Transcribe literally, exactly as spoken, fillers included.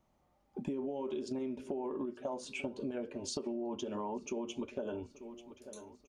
The award is named for recalcitrant American Civil War general George McClellan. George McClellan.